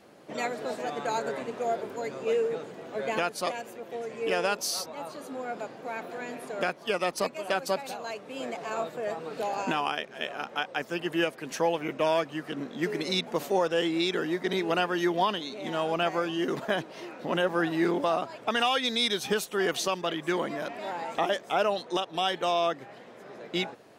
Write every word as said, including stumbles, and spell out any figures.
Never supposed to let the dog go through the door before you, or down that's the steps up, before you. Yeah, that's that's just more of a preference. Or that yeah, that's up. That's up to like being the alpha dog. No, I, I I think if you have control of your dog, you can you can eat before they eat, or you can eat whenever you want to eat. Yeah, you know, whenever okay. you, whenever you. Uh, I mean, all you need is history of somebody doing it. Right. I I don't let my dog eat